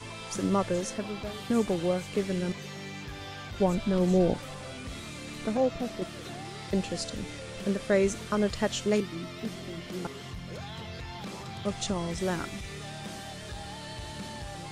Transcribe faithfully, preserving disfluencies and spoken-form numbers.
and mothers have a very noble work given them. Want no more. The whole passage is interesting, and the phrase unattached lady of Charles Lamb.